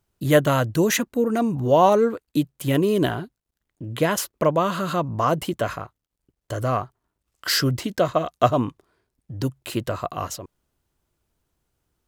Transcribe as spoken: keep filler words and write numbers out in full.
यदा दोषपूर्णं वाल्व् इत्यनेन ग्यास्प्रवाहः बाधितः तदा क्षुधितः अहं दुःखितः आसम्।